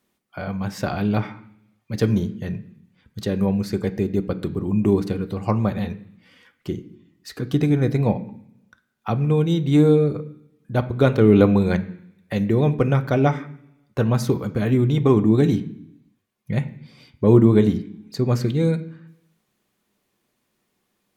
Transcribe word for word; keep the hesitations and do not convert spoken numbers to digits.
uh, masalah macam ni kan. Macam Anwar Musa kata dia patut berundur secara terhormat kan. Okay, sekarang kita kena tengok U M N O ni dia dah pegang terlalu lama kan. And diorang pernah kalah termasuk M P R U ni baru dua kali eh? Baru dua kali. So maksudnya